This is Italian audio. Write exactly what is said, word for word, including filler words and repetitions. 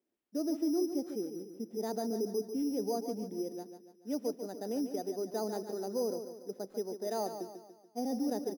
dove se non piacevi ti tiravano le bottiglie vuote di birra. Io fortunatamente avevo già un altro lavoro, lo facevo per hobby. Era dura per